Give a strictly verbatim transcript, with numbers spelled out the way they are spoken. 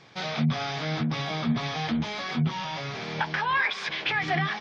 Of course! Here's an